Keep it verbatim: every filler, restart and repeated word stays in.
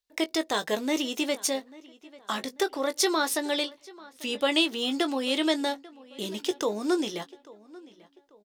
Market തകർന്ന രീതി വെച്ച് അടുത്ത കുറച്ച് മാസങ്ങളിൽ വിപണി വീണ്ടും ഉയരുമെന്ന് എനിക്ക് തോന്നുന്നില്ല.